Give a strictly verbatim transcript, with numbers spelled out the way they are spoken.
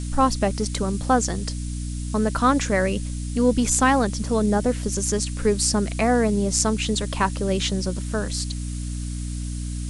prospect is too unpleasant. On the contrary, you will be silent until another physicist proves some error in the assumptions or calculations of the first.